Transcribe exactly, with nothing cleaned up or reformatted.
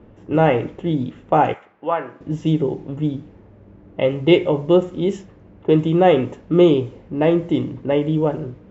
nine three five one zero V and date of birth is twenty ninth May nineteen ninety one.